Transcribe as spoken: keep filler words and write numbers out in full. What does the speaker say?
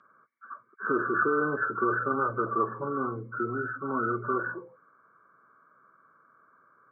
que suceden situaciones de profundo intimismo y otras